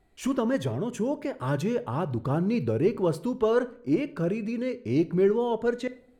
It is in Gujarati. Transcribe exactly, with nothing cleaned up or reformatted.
શું તમે જાણો છો કે આજે આ દુકાનની દરેક વસ્તુ પર એક ખરીદીને એક મેળવો ઓફર છે?